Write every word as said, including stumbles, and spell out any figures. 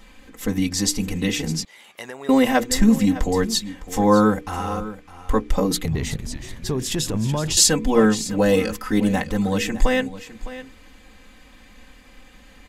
for the existing conditions, and then we only have two viewports for uh, proposed conditions. So it's just a much simpler way of creating that demolition plan.